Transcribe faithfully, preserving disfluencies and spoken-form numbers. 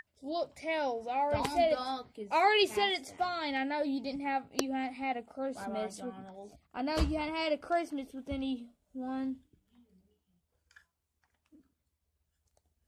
Look, Tails. I already Donald said Duck it. I already said it's fine. I know you didn't have. You hadn't had a Christmas. Bye bye, Donald. With, I know you hadn't had a Christmas with anyone.